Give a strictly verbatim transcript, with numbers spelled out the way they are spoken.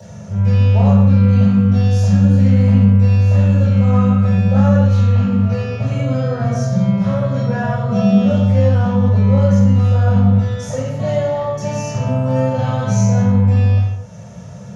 Walk with me, soothing, through the park and by the tree. We will rest upon the ground and look at all the books we found. Safely home to school with ourselves.